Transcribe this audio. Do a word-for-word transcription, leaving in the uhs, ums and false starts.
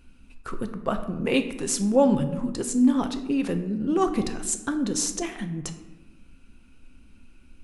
could but make this woman who does not even look at us understand.